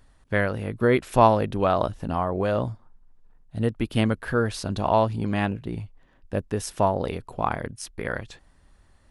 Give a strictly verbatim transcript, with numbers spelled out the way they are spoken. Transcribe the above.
Verily, a great folly dwelleth in our will, and it became a curse unto all humanity that this folly acquired spirit.